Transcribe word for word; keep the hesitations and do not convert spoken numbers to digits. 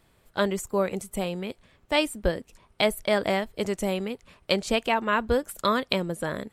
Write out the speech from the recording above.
underscore entertainment, Facebook S L F Entertainment, and check out my books on Amazon.